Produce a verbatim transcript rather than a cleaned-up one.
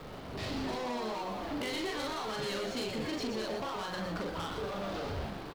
哦，感觉是很好玩的游戏，可是其实我爸玩的很可怕。